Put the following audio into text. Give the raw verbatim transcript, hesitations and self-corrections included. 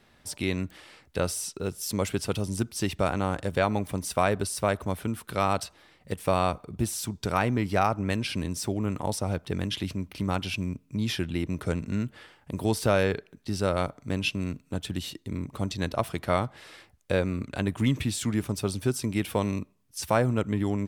gehen, dass äh, zum Beispiel zweitausendsiebzig bei einer Erwärmung von zwei bis zwei Komma fünf Grad etwa bis zu drei Milliarden Menschen in Zonen außerhalb der menschlichen klimatischen Nische leben könnten. Ein Großteil dieser Menschen natürlich im Kontinent Afrika. Ähm, eine Greenpeace-Studie von zweitausendvierzehn geht von zweihundert Millionen